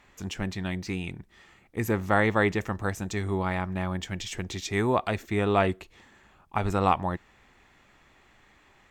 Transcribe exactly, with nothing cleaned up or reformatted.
in twenty nineteen is a very, very different person to who I am now in twenty twenty-two. I feel like I was a lot more